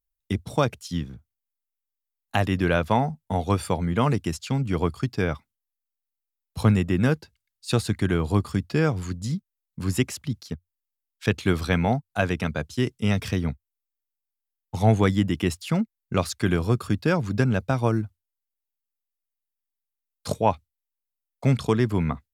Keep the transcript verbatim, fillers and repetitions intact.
et proactive. Allez de l'avant en reformulant les questions du recruteur. Prenez des notes sur ce que le recruteur vous dit, vous explique. Faites-le vraiment avec un papier et un crayon. Renvoyez des questions lorsque le recruteur vous donne la parole. trois. Contrôlez vos mains.